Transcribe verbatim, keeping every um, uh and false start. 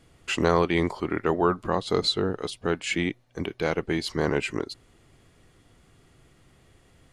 Functionality included a word processor, a spreadsheet, and a database management system.